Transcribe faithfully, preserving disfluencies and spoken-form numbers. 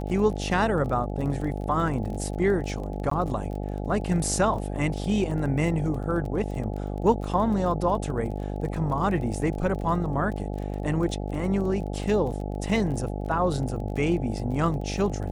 He will chatter about things refined and spiritual and godlike, like himself, and he and the men who herd with him will calmly adulterate the commodities they put upon the market, and which annually kill tens of thousands of babies and young children.